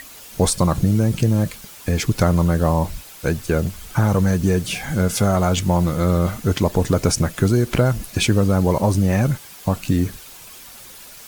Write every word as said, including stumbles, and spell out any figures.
osztanak mindenkinek, és utána meg a, egy ilyen három egy-egy felállásban öt lapot letesznek középre, és igazából az nyer, aki